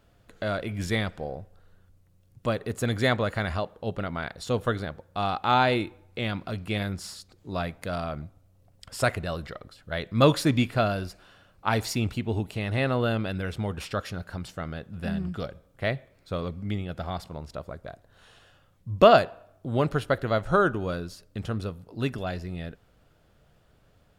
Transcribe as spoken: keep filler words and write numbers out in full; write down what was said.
uh, example, but it's an example that kind of helped open up my eyes. So, for example, uh, I am against like um, psychedelic drugs, right? Mostly because I've seen people who can't handle them, and there's more destruction that comes from it than mm-hmm. good. Okay, so meaning at the hospital and stuff like that. But one perspective I've heard was in terms of legalizing it.